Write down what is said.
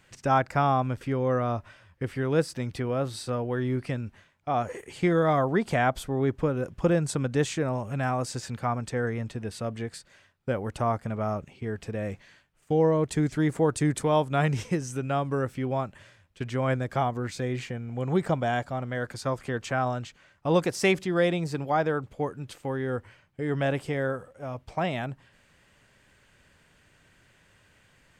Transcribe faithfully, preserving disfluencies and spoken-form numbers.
dot com if you're uh, if you're listening to us, uh, where you can uh, hear our recaps, where we put put in some additional analysis and commentary into the subjects that we're talking about here today. four oh two, three four two, one two nine oh is the number if you want to join the conversation. When we come back on America's Healthcare Challenge, I'll look at safety ratings and why they're important for your your Medicare uh, plan.